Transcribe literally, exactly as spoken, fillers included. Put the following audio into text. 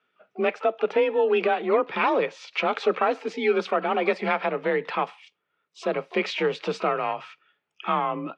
Next up the table, we got your Palace. Chuck, surprised to see you this far down. I guess you have had a very tough set of fixtures to start off. Um,